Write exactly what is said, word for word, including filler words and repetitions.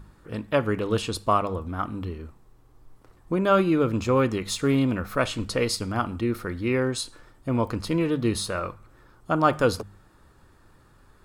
and every delicious bottle of Mountain Dew. We know you have enjoyed the extreme and refreshing taste of Mountain Dew for years, and will continue to do so, unlike those